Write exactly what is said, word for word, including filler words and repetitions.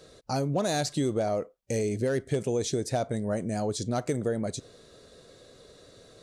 I want to ask you about a very pivotal issue that's happening right now, which is not getting very much